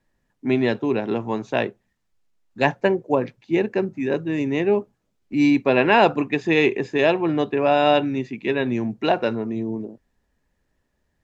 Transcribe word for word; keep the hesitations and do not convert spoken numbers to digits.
miniaturas, los bonsai. Gastan cualquier cantidad de dinero y para nada, porque ese, ese árbol no te va a dar ni siquiera ni un plátano, ni uno.